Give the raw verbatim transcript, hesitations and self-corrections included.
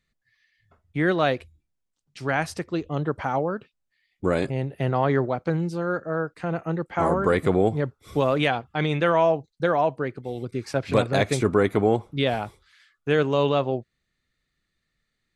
you're like drastically underpowered. Right. And and all your weapons are are kind of underpowered. Are breakable. Yeah. Well, yeah. I mean, they're all they're all breakable with the exception but of extra think, breakable. Yeah. They're low level